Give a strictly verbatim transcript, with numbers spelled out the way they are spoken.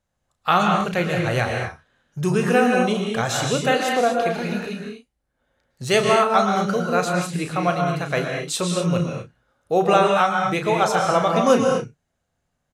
आं फोथायनो हाया दुगैग्रा न'नि गासिबो टाइल्सफोरा खेंख्रा-खेंख्रि। जेब्ला आं नोंखौ राजमिस्ट्रि खामानिनि थाखाय थिसनदोंमोन, अब्ला आं बेखौ आसा खालामाखैमोन।